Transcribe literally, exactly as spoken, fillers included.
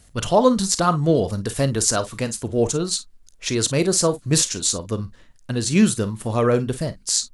But Holland has done more than defend herself against the waters. She has made herself mistress of them and has used them for her own defence.